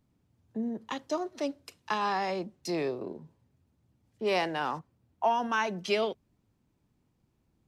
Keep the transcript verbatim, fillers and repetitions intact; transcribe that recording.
I don't think I do. Yeah, no. All my guilt